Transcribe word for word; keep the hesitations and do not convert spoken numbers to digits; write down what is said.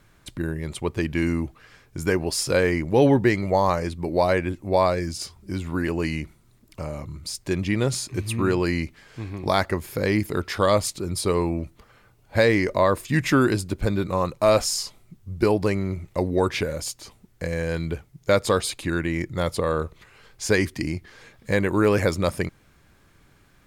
experience, what they do is they will say, well, we're being wise, but wise is really um, stinginess. Mm-hmm. It's really mm-hmm. lack of faith or trust. And so, hey, our future is dependent on us building a war chest, and that's our security and that's our safety. And it really has nothing